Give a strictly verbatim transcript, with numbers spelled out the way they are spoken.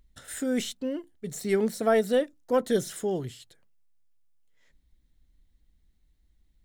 Fürchten bzw. Gottesfurcht.